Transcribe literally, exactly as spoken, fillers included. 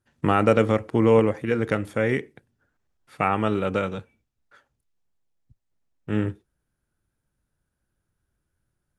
ما عدا ليفربول هو الوحيد اللي كان فايق فعمل الأداء ده. امم